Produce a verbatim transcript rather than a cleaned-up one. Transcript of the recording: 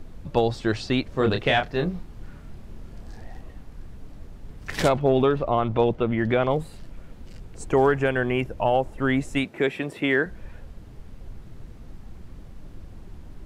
bolster seat for the captain. Cup holders on both of your gunnels. Storage underneath all three seat cushions here.